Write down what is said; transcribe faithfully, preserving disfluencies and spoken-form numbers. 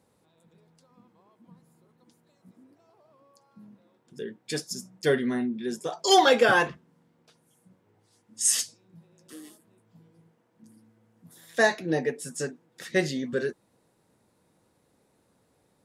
They're just as dirty-minded as the... Oh my god! Fact nuggets, it's a Pidgey, but it...